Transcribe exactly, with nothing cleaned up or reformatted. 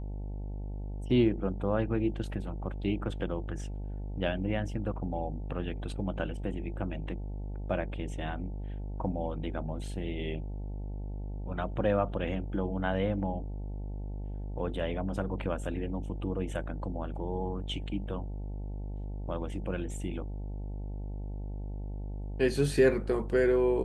Sí, de pronto hay jueguitos que son corticos, pero pues ya vendrían siendo como proyectos como tal específicamente para que sean como, digamos, eh, una prueba, por ejemplo, una demo, o ya digamos algo que va a salir en un futuro y sacan como algo chiquito o algo así por el estilo. Eso es cierto, pero